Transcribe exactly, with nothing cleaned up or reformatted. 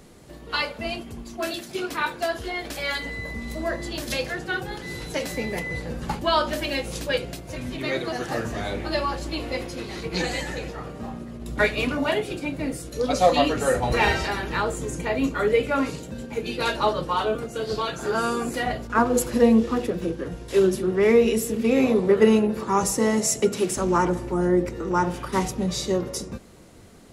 I think twenty-two half dozen and fourteen baker's dozen. sixteen baker's dozen. Well, the thing is, wait, sixteen baker's dozen? Okay, well, it should be fifteen because I didn't take wrong. Alright, Amber, why don't you take those little sheets that um, Alice is cutting? Are they going, have you got all the bottoms of the boxes um, set? I was cutting parchment paper. It was very, it's a very riveting process. It takes a lot of work, a lot of craftsmanship to